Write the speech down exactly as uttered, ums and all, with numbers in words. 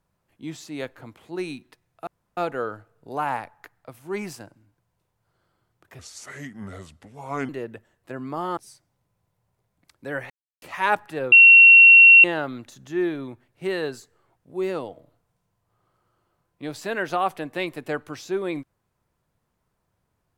you see a complete, utter lack of reason. Because Satan has blinded their minds. They're captive to him to do his will. You know, sinners often think that they're pursuing